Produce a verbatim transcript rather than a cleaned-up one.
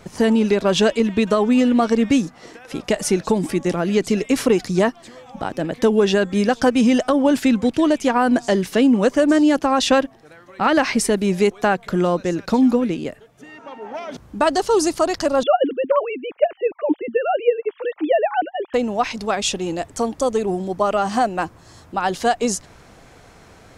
الثاني للرجاء البيضاوي المغربي في كأس الكونفدرالية الإفريقية بعدما توج بلقبه الأول في البطولة عام ألفين وثمانية عشر على حساب فيتا كلوب الكونغولي. بعد فوز فريق الرجاء البيضاوي بكأس الكونفدرالية الإفريقية لعام ألفين وواحد وعشرين تنتظره مباراة هامة مع الفائز